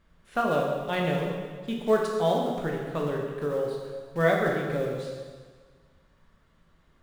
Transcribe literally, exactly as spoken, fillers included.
Fellow, I know, he courts all the pretty colored girls, wherever he goes.